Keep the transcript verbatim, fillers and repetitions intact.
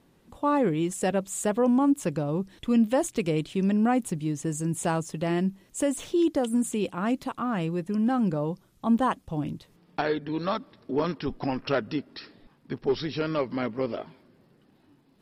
Inquiries set up several months ago to investigate human rights abuses in South Sudan says he doesn't see eye to eye with Unango on that point. I do not want to contradict the position of my brother,